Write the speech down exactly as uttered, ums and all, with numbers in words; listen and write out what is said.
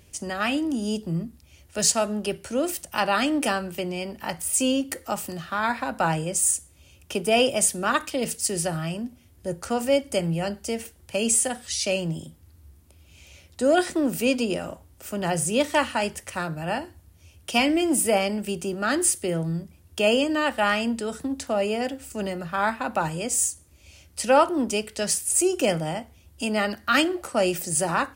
Nein Jiden, was haben geprüft hereingewinnen a Zieg auf den Har Habayis, kedei es makrif zu sein, le Covid dem Yontif Pesach Sheni. Durch ein Video von einer Sicherheitskamera kann man sehen, wie die Mannsbilden gehen herein durch ein Teuer von dem Har Habayis, tragen dich das Ziegele in einen Einkaufssack